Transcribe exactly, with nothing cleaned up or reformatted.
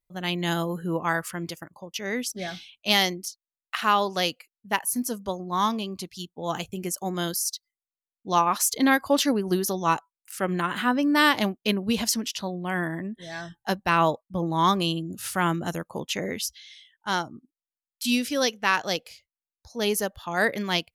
that I know who are from different cultures. Yeah. And how like that sense of belonging to people, I think, is almost lost in our culture. We lose a lot from not having that. And, and we have so much to learn yeah. about belonging from other cultures. Um, do you feel like that like plays a part in like